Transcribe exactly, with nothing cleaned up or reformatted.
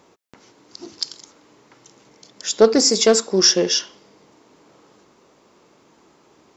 что ты сейчас кушаешь